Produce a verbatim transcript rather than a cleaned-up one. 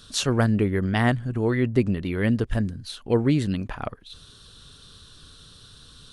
surrender your manhood or your dignity or independence or reasoning powers.